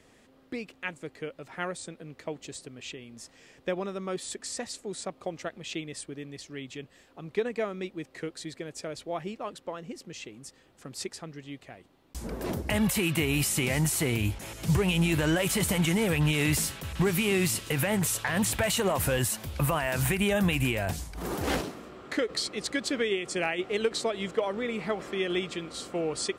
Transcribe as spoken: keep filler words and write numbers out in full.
big advocate of Harrison and Colchester machines. They're one of the most successful subcontract machinists within this region. I'm going to go and meet with Cooks, who's going to tell us why he likes buying his machines from six hundred U K. M T D C N C, bringing you the latest engineering news, reviews, events and special offers via video media. Cooks, it's good to be here today. It looks like you've got a really healthy allegiance for six